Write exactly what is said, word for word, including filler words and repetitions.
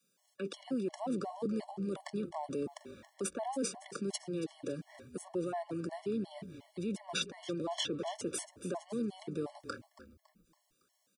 Океан его голодный обморок не падает. Постаралась отдохнуть Нелида, забывая на мгновение, видимо, что ее младший братец давно не ребенок.